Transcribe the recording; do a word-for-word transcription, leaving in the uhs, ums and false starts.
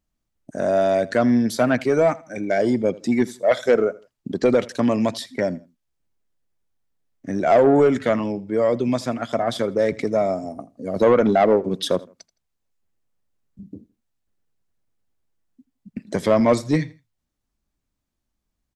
آه كام سنة كده اللعيبة بتيجي في آخر، بتقدر تكمل ماتش كامل. الأول كانوا بيقعدوا مثلا آخر عشر دقايق كده، يعتبر اللعبة بتشط. أنت فاهم قصدي؟